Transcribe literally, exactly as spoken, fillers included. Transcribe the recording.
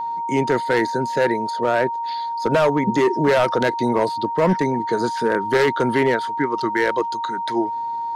interface and settings, right? So now we did we are connecting also to prompting, because it's uh, very convenient for people to be able to to